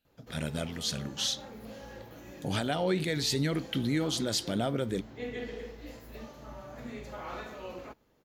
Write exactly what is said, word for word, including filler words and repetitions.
para darlos a luz. Ojalá oiga el Señor tu Dios las palabras del